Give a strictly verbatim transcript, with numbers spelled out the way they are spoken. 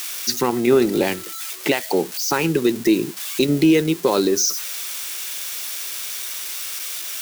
from New England, Clarko signed with the Indianapolis